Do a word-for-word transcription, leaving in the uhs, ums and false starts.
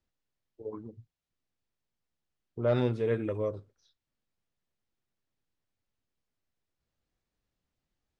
لا موزاريلا برضه.